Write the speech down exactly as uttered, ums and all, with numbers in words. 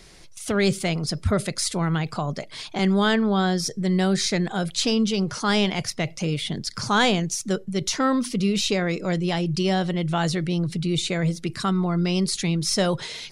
three things, a perfect storm, I called it. And one was the notion of changing client expectations. Clients, the, the term fiduciary or the idea of an advisor being a fiduciary has become more mainstream. So